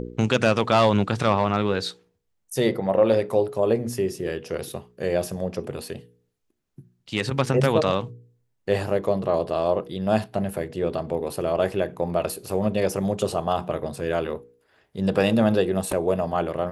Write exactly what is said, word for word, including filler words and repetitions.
¿Nunca te ha tocado, nunca has trabajado en algo de eso? Sí, como roles de cold calling, sí, sí he hecho eso. Eh, hace mucho, pero sí. Y eso es bastante Eso agotador. es recontra agotador y no es tan efectivo tampoco. O sea, la verdad es que la conversión, o sea, uno tiene que hacer muchas llamadas para conseguir algo. Independientemente de que uno sea bueno o malo, realmente.